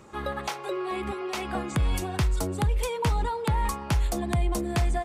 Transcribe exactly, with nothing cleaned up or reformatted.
Từng ngày từng ngày còn gì vừa run rẩy khi mùa đông đến là ngày mà người dần